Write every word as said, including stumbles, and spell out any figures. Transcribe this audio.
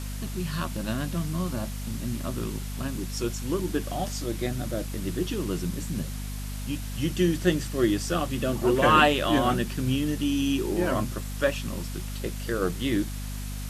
I think we have that, and I don't know that in any other language. So it's a little bit also, again, about individualism, isn't it? You, you do things for yourself. You don't rely okay. on yeah. a community or yeah. on professionals to take care of you.